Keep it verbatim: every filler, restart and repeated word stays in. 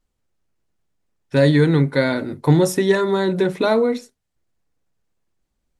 O sea, yo nunca. ¿Cómo se llama el de Flowers?